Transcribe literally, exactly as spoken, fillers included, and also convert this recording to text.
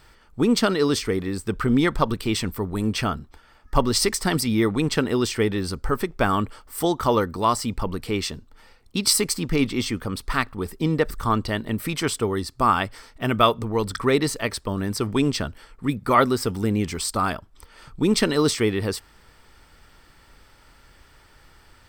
Wing Chun Illustrated is the premier publication for Wing Chun. Published six times a year, Wing Chun Illustrated is a perfect-bound, full-color, glossy publication. Each sixty-page issue comes packed with in-depth content and feature stories by and about the world's greatest exponents of Wing Chun, regardless of lineage or style. Wing Chun Illustrated has